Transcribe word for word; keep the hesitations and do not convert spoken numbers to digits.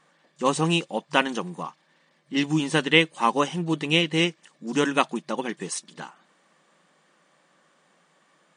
여성이 없다는 점과 일부 인사들의 과거 행보 등에 대해 우려를 갖고 있다고 발표했습니다.